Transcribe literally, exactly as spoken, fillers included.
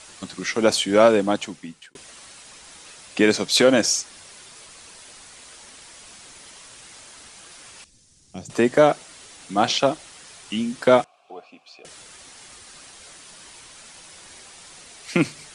construyó la ciudad de Machu Picchu? ¿Quieres opciones? Azteca, maya, inca o egipcia.